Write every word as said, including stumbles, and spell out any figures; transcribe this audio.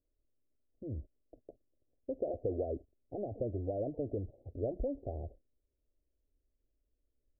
Hmm. It's also white. I'm not thinking white. I'm thinking one point five.